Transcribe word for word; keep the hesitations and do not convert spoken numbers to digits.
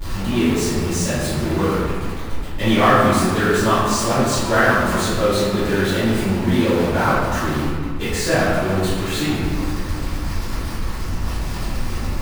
Deus in the sense of the word. And he argues that there is not the slightest ground for supposing that there is anything real about a tree except what is perceived.